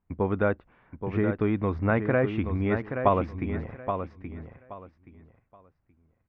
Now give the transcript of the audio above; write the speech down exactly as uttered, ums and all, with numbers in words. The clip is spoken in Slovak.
povedať, povedať, že je to jedno z najkrajších miest v Palestíne.